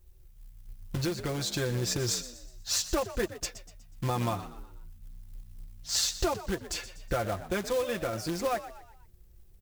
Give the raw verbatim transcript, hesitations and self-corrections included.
He just goes to her and he says, "Stop it, Mama. Stop it, Dada." That's all he does. He's like,